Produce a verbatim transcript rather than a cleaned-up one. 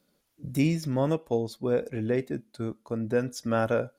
These monopoles were related to condensed matter.